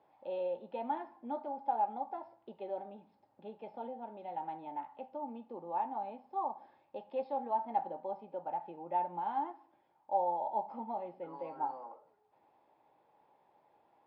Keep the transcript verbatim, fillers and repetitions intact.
Eh, y que además no te gusta dar notas y que dormís, que, que solés dormir a la mañana. ¿Es todo un mito urbano eso? ¿Es que ellos lo hacen a propósito para figurar más? ¿O, o cómo es el no, tema? No.